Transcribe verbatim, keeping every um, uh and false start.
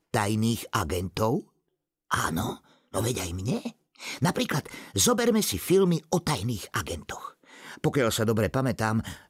tajných agentov? Áno, no veď aj mne. Napríklad zoberme si filmy o tajných agentoch. Pokiaľ sa dobre pamätám,